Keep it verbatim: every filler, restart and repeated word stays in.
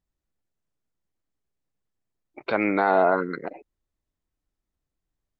كان